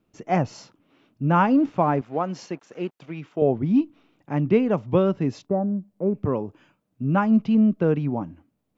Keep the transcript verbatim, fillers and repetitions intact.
is S nine five one six eight three four V and date of birth is ten April nineteen thirty-one.